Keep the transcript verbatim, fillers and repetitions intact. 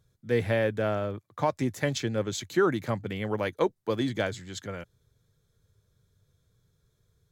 they had uh, caught the attention of a security company and were like, oh, well, these guys are just going to